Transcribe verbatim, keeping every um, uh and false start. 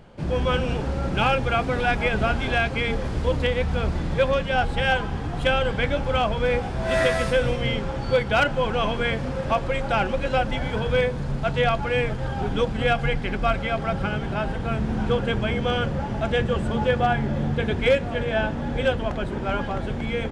ਕੌਮਾਂ ਨੂੰ ਨਾਲ ਬਰਾਬਰ ਲੈ ਕੇ ਆਜ਼ਾਦੀ ਲੈ ਕੇ ਉੱਥੇ ਇੱਕ ਇਹੋ ਜਿਹਾ ਸ਼ਹਿਰ ਸ਼ਹਿਰ ਬੇਗਮਪੁਰਾ ਹੋਵੇ ਜਿੱਥੇ ਕਿਸੇ ਨੂੰ ਵੀ ਕੋਈ ਡਰ ਭੌ ਨਾ ਹੋਵੇ, ਆਪਣੀ ਧਾਰਮਿਕ ਆਜ਼ਾਦੀ ਵੀ ਹੋਵੇ ਅਤੇ ਆਪਣੇ ਲੋਕ ਜੇ ਆਪਣੇ ਢਿੱਡ ਭਰ ਕੇ ਆਪਣਾ ਖਾਣਾ ਵੀ ਖਾ ਸਕਣ। ਜੋ ਉੱਥੇ ਬੇਈਮਾਨ ਅਤੇ ਜੋ ਸੌਦੇਬਾਜ਼ ਤੇ ਡਕੈਤ ਜਿਹੜੇ ਆ ਇਹਨਾਂ ਤੋਂ ਆਪਾਂ ਛੁਟਕਾਰਾ ਪਾ ਸਕੀਏ।